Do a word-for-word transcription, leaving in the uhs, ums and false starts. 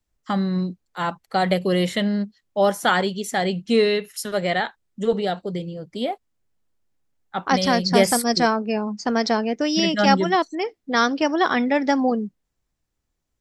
हम आपका डेकोरेशन और सारी की सारी गिफ्ट्स वगैरह जो भी आपको देनी होती है अपने अच्छा अच्छा, गेस्ट समझ को, आ गया समझ आ गया। तो ये क्या रिटर्न बोला गिफ्ट। आपने, नाम क्या बोला, अंडर द मून?